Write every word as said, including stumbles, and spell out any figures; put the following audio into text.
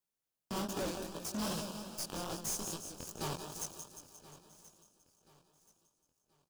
It's not.